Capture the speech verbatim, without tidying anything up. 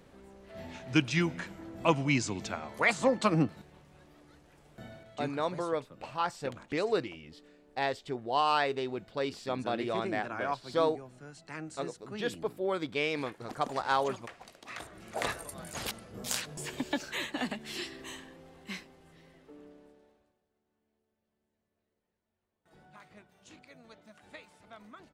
The Duke of Weaseltown. Weaselton! A number of possibilities as to why they would place somebody on that, that list. So, uh, just before the game, a, a couple of hours before...